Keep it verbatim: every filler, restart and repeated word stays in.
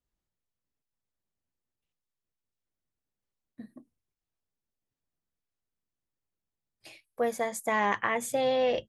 Pues hasta hace